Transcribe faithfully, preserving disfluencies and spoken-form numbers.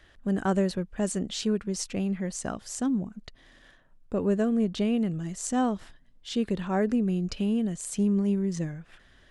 When others were present, she would restrain herself somewhat, but with only Jane and myself, she could hardly maintain a seemly reserve.